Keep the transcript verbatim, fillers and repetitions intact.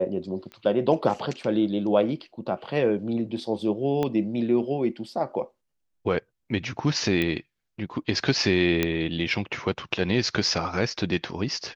il y a du monde pour toute l'année. Donc après, tu as les, les loyers qui coûtent après euh, mille deux cents euros, des mille euros et tout ça, quoi. Ouais, mais du coup, c'est, du coup, est-ce que c'est les gens que tu vois toute l'année, est-ce que ça reste des touristes